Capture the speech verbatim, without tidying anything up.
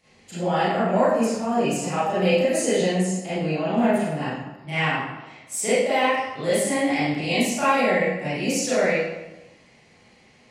one or more of these qualities to help them make their decisions, and we want to learn from them. Now, sit back, listen, and be inspired by these stories.